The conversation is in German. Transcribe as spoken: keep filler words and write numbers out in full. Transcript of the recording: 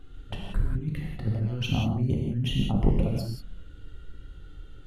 Der König der bayerischen Armee in München abot als